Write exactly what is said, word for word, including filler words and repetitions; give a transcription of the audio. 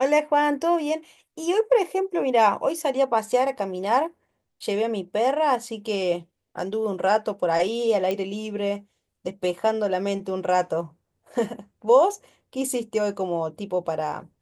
Hola Juan, ¿todo bien? Y hoy, por ejemplo, mira, hoy salí a pasear, a caminar, llevé a mi perra, así que anduve un rato por ahí, al aire libre, despejando la mente un rato. ¿Vos qué hiciste hoy como tipo para